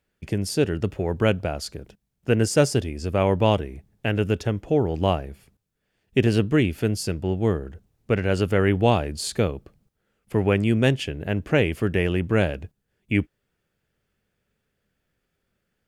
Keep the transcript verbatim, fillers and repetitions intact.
Consider the poor breadbasket, the necessities of our body, and of the temporal life. It is a brief and simple word, but it has a very wide scope. For when you mention and pray for daily bread, you